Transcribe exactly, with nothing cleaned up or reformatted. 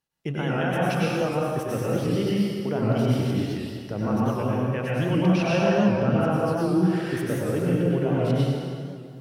In einem einfachen Schnittlauch ist das wichtig oder nicht wichtig. Da machst du dann erst die Unterscheidung und dann sagst du, ist das dringend oder nicht.